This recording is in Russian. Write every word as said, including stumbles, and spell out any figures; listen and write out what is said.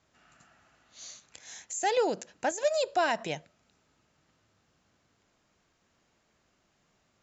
салют позвони папе